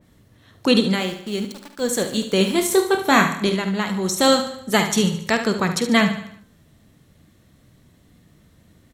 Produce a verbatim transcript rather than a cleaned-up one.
Quy định này khiến cho các cơ sở y tế hết sức vất vả để làm lại hồ sơ, giải trình các cơ quan chức năng.